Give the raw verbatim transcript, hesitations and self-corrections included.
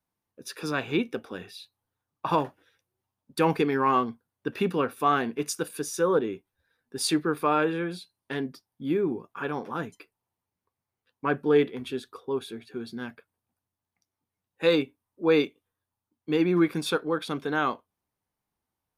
It's because I hate the place. Oh, don't get me wrong. The people are fine. It's the facility, the supervisors, and you I don't like. My blade inches closer to his neck. Hey, wait. Maybe we can start work something out.